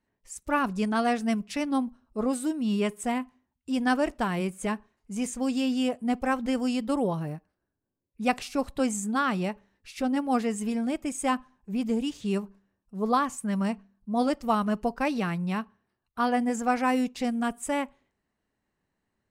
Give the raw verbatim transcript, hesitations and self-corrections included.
справді належним чином розуміє це і навертається зі своєї неправдивої дороги. Якщо хтось знає, що не може звільнитися від гріхів власними молитвами покаяння, але незважаючи на це,